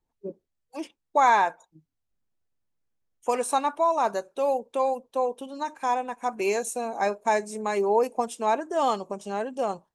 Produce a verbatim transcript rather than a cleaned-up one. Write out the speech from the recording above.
Uns quatro. Foram só na paulada. Tô, tô, tô, tudo na cara, na cabeça. Aí o cara desmaiou e continuaram dando, continuaram dando.